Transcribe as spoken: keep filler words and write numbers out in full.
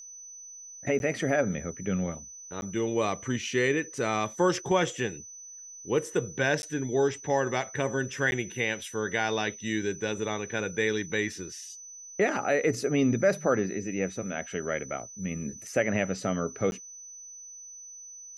Hey, thanks for having me. Hope you're doing well. I'm doing well. I appreciate it. Uh, first question. What's the best and worst part about covering training camps for a guy like you that does it on a kind of daily basis? Yeah, it's, I mean, the best part is, is that you have something to actually write about. I mean, the second half of summer, post